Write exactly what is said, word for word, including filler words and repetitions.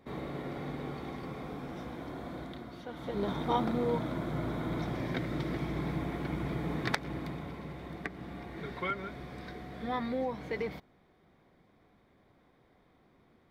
Ça fait le hameau. C'est quoi là? Hameau, c'est des